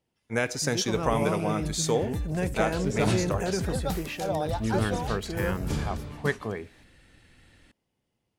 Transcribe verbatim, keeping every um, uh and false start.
And that's essentially the problem that I wanted to solve. That's the main start. You learned firsthand how quickly